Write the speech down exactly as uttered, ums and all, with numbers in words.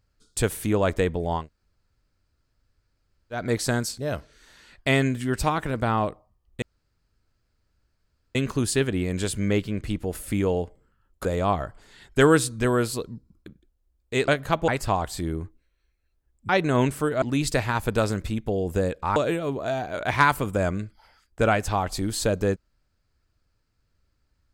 to feel like they belong. That makes sense? Yeah. And you're talking about inclusivity and just making people feel they are. There was there was a couple I talked to. I'd known for at least a half a dozen people that I, uh, half of them that I talked to said that